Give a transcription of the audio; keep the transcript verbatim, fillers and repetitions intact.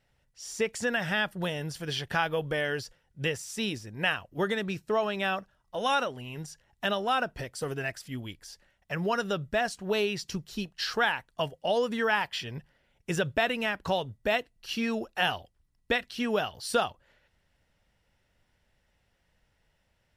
Six and a half wins for the Chicago Bears this season. Now, we're going to be throwing out a lot of leans and a lot of picks over the next few weeks. And one of the best ways to keep track of all of your action is a betting app called BetQL. BetQL. So,